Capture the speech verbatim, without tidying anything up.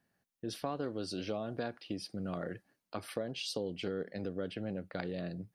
His father was Jean-Baptiste Menard, a French soldier in the regiment of Guyenne.